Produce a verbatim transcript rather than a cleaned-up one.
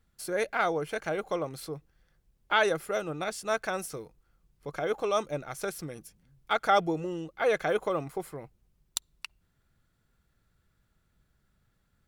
soe a wɔhwɛ curriculum so a yɛfrɛ no National Council for Curriculum and Assessment aka abɔ mu ayɛ curriculum foforo.